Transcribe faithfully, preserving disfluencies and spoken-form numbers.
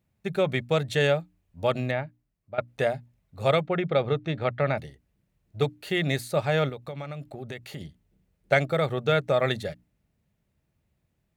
ପ୍ରାକୃତିକ ବିପର୍ଯ୍ୟୟ, ବନ୍ୟା, ବାତ୍ୟା, ଘରପୋଡ଼ି ପ୍ରଭୃତି ଘଟଣାରେ ଦୁଃଖୀ ନିଃସହାୟ ଲୋକମାନଙ୍କୁ ଦେଖି ତାଙ୍କର ହୃଦୟ ତରଳିଯାଏ ।